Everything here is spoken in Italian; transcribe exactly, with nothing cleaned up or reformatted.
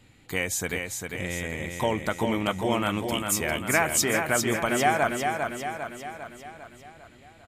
che essere, essere, essere eh, colta come una buona notizia. Grazie a Claudio Pagliara.